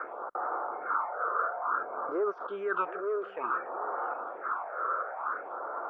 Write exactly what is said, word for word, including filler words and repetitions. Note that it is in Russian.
Девушки едут в Мюнхен.